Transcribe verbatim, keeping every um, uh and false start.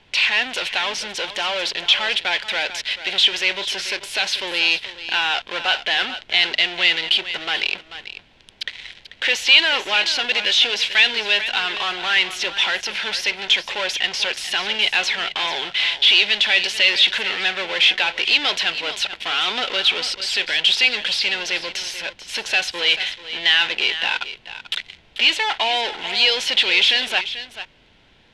tens of thousands of dollars in chargeback threats because she was able to successfully uh, rebut them and, and win and keep the money. Christina watched somebody that she was friendly with um, online steal parts of her signature course and start selling it as her own. She even tried to say that she couldn't remember where she got the email templates from, which was super interesting, and Christina was able to su- successfully navigate that. These are all real situations that